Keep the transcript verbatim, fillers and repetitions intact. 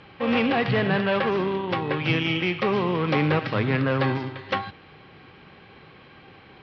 ನಿನ್ನ ಜನನವು ಎಲ್ಲಿಗೋ ನಿನ್ನ ಪಯಣವು